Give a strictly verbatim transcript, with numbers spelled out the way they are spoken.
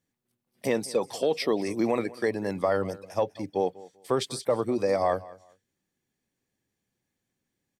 And so culturally, we wanted to create an environment that helped people first discover who they are,